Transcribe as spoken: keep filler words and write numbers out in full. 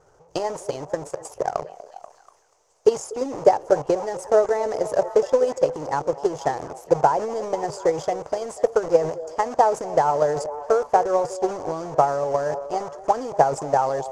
and San Francisco. A student debt forgiveness program is officially taking applications. The Biden administration plans to forgive ten thousand dollars per federal student loan borrower and twenty thousand dollars